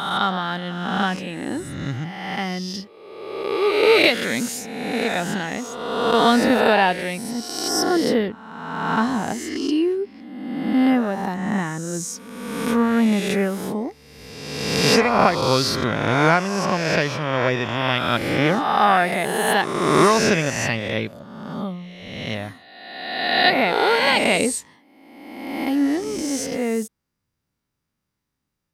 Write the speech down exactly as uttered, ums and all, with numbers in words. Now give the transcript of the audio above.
on monkeys, and get drinks. That's nice. Once we've got our drinks, I just want to ask you what that man was bringing a drill for. Sitting quite close to her, having this conversation in a way that he might not hear. Oh, okay. That we're all sitting at the same table. Oh. Yeah. Okay, well, in that case,